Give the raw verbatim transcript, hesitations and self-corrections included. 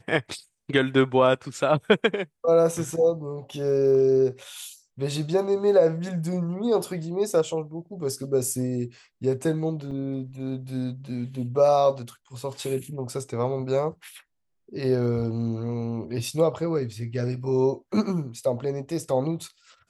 Gueule de bois, tout ça. Voilà, c'est ça. Donc, euh, ben, j'ai bien aimé la ville de nuit, entre guillemets, ça change beaucoup parce que bah, c'est, il y a tellement de, de, de, de, de bars, de trucs pour sortir et tout, donc ça, c'était vraiment bien. Et, euh, et sinon, après, ouais, il faisait gavé beau. C'était en plein été, c'était en août.